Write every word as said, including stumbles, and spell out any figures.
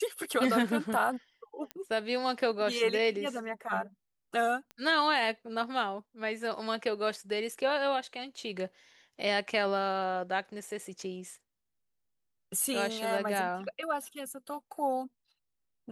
porque eu adoro cantar. Sabe uma que eu E gosto ele ria da deles? minha cara. Ah, Não, é normal. Mas uma que eu gosto deles, que eu, eu acho que é antiga, é aquela Dark Necessities. Eu sim, acho é mais legal. antiga. Eu acho que essa tocou.